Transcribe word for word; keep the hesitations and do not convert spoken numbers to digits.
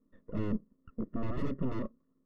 Отменянето на